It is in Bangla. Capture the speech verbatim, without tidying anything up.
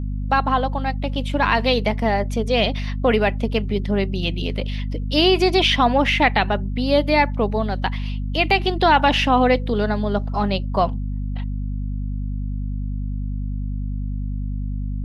বা ভালো কোনো একটা কিছুর আগেই দেখা যাচ্ছে যে পরিবার থেকে বি- ধরে বিয়ে দিয়ে দেয়। তো এই যে যে সমস্যাটা বা বিয়ে দেওয়ার প্রবণতা, এটা কিন্তু আবার শহরের তুলনামূলক অনেক কম।